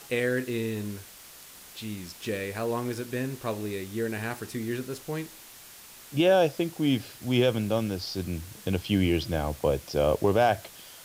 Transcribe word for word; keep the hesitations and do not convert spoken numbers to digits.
aired in, geez, Jay, how long has it been? Probably a year and a half or two years at this point? Yeah, I think we've we haven't done this in, in a few years now, but uh, we're back